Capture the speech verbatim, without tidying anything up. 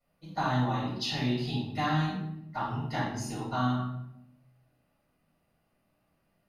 大圍翠田街等緊小巴